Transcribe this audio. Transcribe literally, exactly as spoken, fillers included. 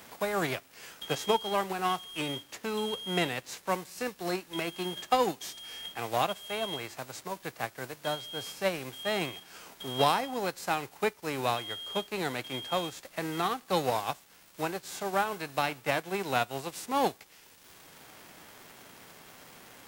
aquarium. The smoke alarm went off in two minutes from simply making toast. And a lot of families have a smoke detector that does the same thing. Why will it sound quickly while you're cooking or making toast and not go off when it's surrounded by deadly levels of smoke?